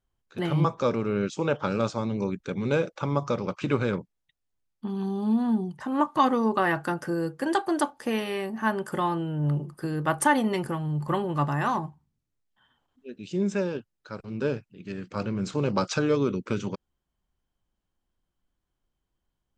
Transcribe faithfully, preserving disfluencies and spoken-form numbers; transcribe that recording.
그 네. 탄막가루를 손에 발라서 하는 거기 때문에 탄막가루가 필요해요. 음, 탄막가루가 약간 그 끈적끈적한 그런 그 마찰 있는 그런 그런 건가 봐요. 이게 그 흰색 가루인데 이게 바르면 손의 마찰력을 높여줘